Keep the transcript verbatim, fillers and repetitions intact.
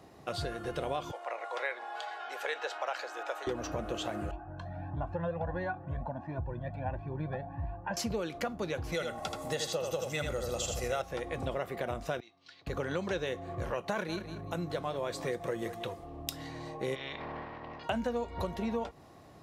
de trabajo para recorrer diferentes parajes desde hace ya unos cuantos años. La zona del Gorbea, bien conocida por Iñaki García Uribe, ha sido el campo de acción de estos dos miembros de la Sociedad Etnográfica Aranzadi, que con el nombre de Rotarri han llamado a este proyecto. Eh, han dado contenido